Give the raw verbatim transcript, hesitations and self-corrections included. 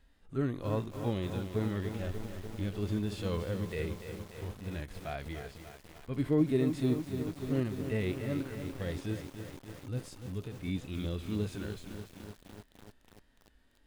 learning all the coins on CoinMarketCap. You have to listen to this show every day for the next five years. But before we get into the coin of the day and the current prices, let's look at these emails from listeners.